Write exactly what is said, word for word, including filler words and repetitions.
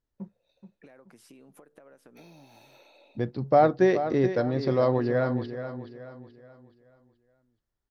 Claro que sí, un fuerte abrazo, amigo. De tu parte, eh, también se lo hago llegar a mis